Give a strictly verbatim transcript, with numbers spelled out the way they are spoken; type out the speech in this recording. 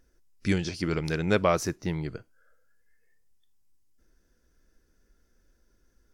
Bir önceki bölümlerinde bahsettiğim gibi.